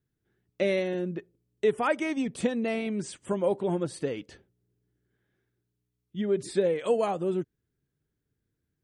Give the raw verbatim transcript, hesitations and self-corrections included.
And if I gave you ten names from Oklahoma State, you would say, oh, wow, those are